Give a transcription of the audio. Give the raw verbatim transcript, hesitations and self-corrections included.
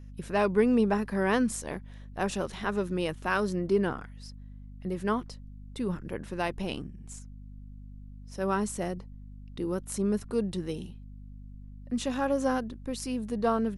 If thou bring me back her answer, thou shalt have of me a thousand dinars, and if not, two hundred for thy pains. So I said, Do what seemeth good to thee. And Shahrazad perceived the dawn of